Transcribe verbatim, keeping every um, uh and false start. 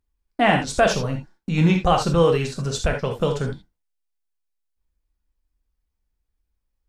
and especially the unique possibilities of the spectral filter.